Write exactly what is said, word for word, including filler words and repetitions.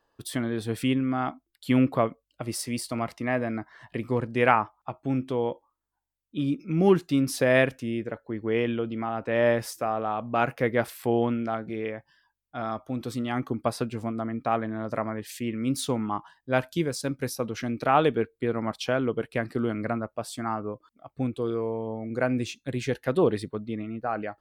produzione dei suoi film, chiunque avesse visto Martin Eden ricorderà appunto i molti inserti, tra cui quello di Malatesta, la barca che affonda, che Uh, appunto segna anche un passaggio fondamentale nella trama del film. Insomma, l'archivio è sempre stato centrale per Pietro Marcello, perché anche lui è un grande appassionato, appunto un grande ricercatore, si può dire, in Italia,